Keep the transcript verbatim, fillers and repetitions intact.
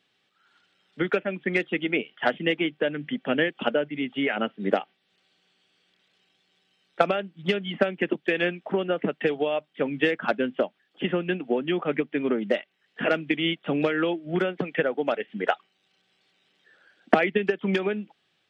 물가 상승의 책임이 자신에게 있다는 비판을 받아들이지 않았습니다. 다만 이 년 이상 계속되는 코로나 사태와 경제 가변성, 치솟는 원유 가격 등으로 인해 사람들이 정말로 우울한 상태라고 말했습니다. 바이든 대통령은